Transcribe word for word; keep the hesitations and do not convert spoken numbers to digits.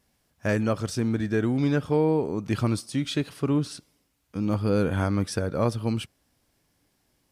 Hey, nachher sind wir in den Raum reingekommen und ich habe ein Zeug geschickt voraus. Und nachher haben wir gesagt, also komm,